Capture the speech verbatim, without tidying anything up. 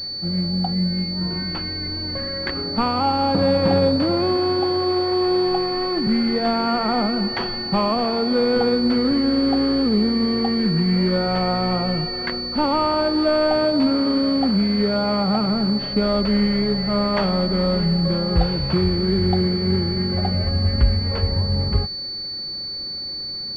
Hallelujah, hallelujah, hallelujah shall be heard on the day.